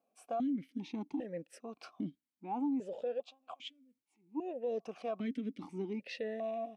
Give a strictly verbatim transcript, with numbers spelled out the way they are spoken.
סתם לפני שעתיים למצוא אותו. ואז אני זוכרת שאני חושבת, סיבוב, או תלכי הביתה ותחזרי כש...